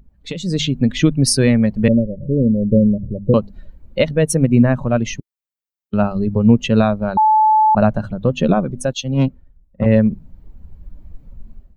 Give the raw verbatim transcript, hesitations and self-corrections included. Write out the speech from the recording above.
כשיש איזושהי התנגשות מסוימת בין ערכים או בין החלטות, איך בעצם מדינה יכולה לשמור על הריבונות שלה ועל קבלת ההחלטות שלה, ובצד שני,